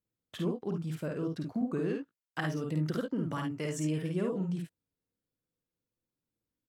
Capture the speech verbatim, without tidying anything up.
Club und die verirrte Kugel, also dem dritten Band der Serie um die